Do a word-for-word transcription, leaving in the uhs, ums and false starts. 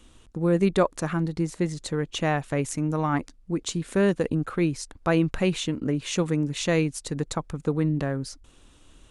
The worthy doctor handed his visitor a chair facing the light, which he further increased by impatiently shoving the shades to the top of the windows.